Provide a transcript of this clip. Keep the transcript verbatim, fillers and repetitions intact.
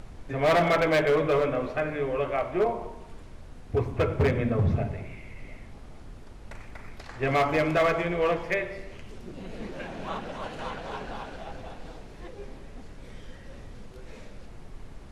તમારા માટે મેં કહ્યું તમે નવસારીની ઓળખ આપજો, પુસ્તક પ્રેમી નવસારી. જેમ આપણી અમદાવાદીઓની ઓળખ છે જ.